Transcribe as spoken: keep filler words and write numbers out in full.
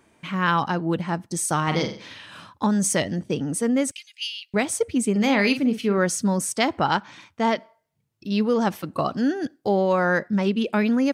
how I would have decided on certain things. And there's going to be recipes in there, even if you're a small stepper, that you will have forgotten or maybe only